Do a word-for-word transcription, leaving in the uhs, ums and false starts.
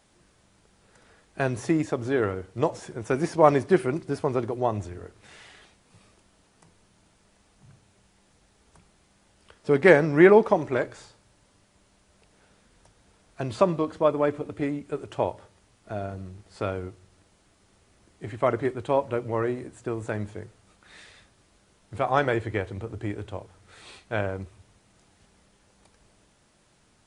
and C sub zero. Not, and so this one is different. This one's only got one zero. So again, real or complex. And some books, by the way, put the P at the top. Um, so if you find a P at the top, don't worry, it's still the same thing. In fact, I may forget and put the P at the top. Um,